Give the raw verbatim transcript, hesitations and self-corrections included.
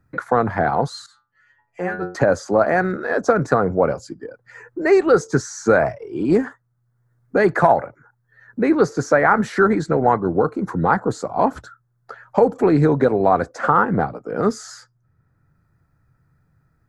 front house and a Tesla, and it's untelling what else he did. Needless to say, they caught him. Needless to say, I'm sure he's no longer working for Microsoft. Hopefully he'll get a lot of time out of this.